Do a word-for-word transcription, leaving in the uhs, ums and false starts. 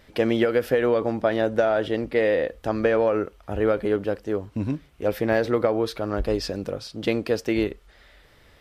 Que millor que fer-ho acompanyat de gent que també vol arribar a aquell objectiu. Uh-huh. I al final és el que busquen en aquells centres. Gent que estigui